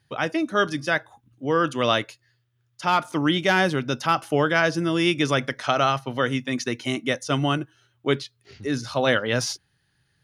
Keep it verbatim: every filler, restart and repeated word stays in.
I think Herb's exact words were like top three guys or the top four guys in the league is like the cutoff of where he thinks they can't get someone, which is hilarious.